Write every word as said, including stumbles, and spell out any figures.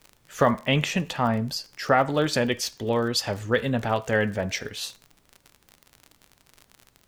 From ancient times, travelers and explorers have written about their adventures.